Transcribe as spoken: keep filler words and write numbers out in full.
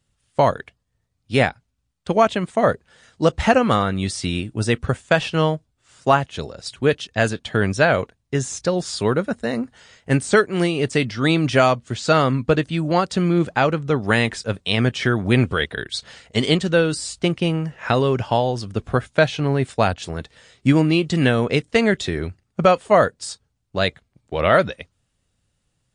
Fart. Yeah, to watch him fart. Lapedomon, you see, was a professional flatulist, which, as it turns out, is still sort of a thing. And certainly it's a dream job for some, but if you want to move out of the ranks of amateur windbreakers and into those stinking, hallowed halls of the professionally flatulent, you will need to know a thing or two about farts. Like, what are they?